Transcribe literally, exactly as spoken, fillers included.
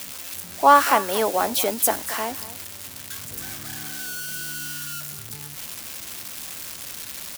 花还没有完全展开。